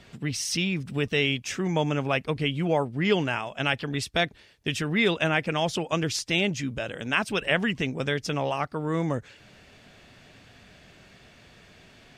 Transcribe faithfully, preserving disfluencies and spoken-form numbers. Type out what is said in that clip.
received with a true moment of like, okay, you are real now, and I can respect that you're real, and I can also understand you better. And that's what everything, whether it's in a locker room or